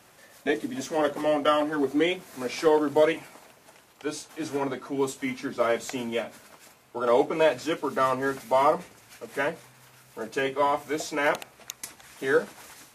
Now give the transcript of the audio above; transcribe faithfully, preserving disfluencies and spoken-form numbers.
Nick, if you just want to come on down here with me, I'm going to show everybody. This is one of the coolest features I have seen yet. We're going to open that zipper down here at the bottom. Okay? We're going to take off this snap here.